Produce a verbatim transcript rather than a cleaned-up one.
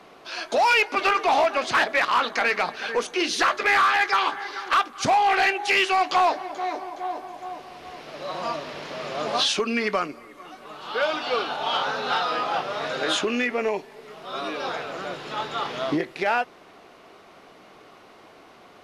कोई बुजुर्ग हो जो साहिब हाल करेगा उसकी जद में आएगा। अब छोड़ इन चीजों को, सुन्नी बन, बिल्कुल सुन्नी बनो। ये क्या